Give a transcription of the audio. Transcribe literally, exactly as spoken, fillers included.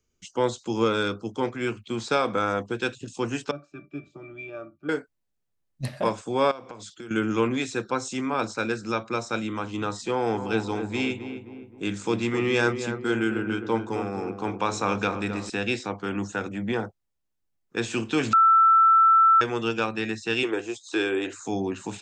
Je pense pour, euh, pour conclure tout ça, ben, peut-être qu'il faut juste accepter de s'ennuyer un peu parfois parce que le- l'ennui, c'est pas si mal. Ça laisse de la place à l'imagination, aux vraies envies. Et il faut diminuer un petit peu le, le, le temps qu'on qu'on passe à regarder des séries. Ça peut nous faire du bien. Et surtout, je dis vraiment de regarder les séries, mais juste, euh, il faut, il faut